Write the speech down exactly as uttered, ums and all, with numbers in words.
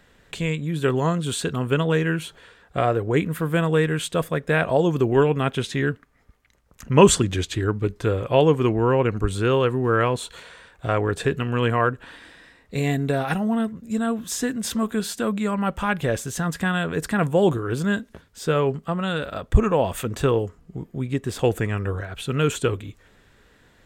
can't use their lungs. They're sitting on ventilators. Uh, they're waiting for ventilators, stuff like that, all over the world, not just here. Mostly just here, but uh, all over the world, in Brazil, everywhere else, uh, where it's hitting them really hard. And uh, I don't want to, you know, sit and smoke a stogie on my podcast. It sounds kind of, it's kind of vulgar, isn't it? So I'm going to uh, put it off until we get this whole thing under wraps. So no stogie.